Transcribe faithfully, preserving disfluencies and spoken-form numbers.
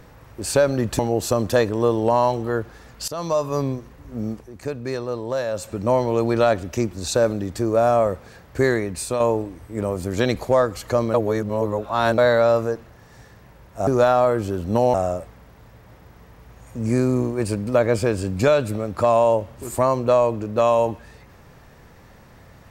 seventy-two, some take a little longer. Some of them it could be a little less, but normally we like to keep the seventy-two hour period. So, you know, if there's any quirks coming, we're aware of it. Uh, two hours is normal. Uh, you, it's a, like I said, it's a judgment call from dog to dog.